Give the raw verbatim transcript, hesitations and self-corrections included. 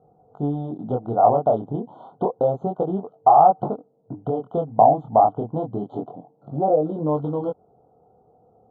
की जब गिरावट आई थी तो ऐसे करीब आठ डेड कैट बाउंस मार्केट ने देखे थे। यह रैली नौ दिनों में